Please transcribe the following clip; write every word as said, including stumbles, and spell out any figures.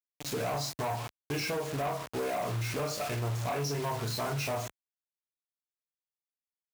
zuerst nach Bischoflaff, wo er im Schloss einer Freisinger Gesandtschaft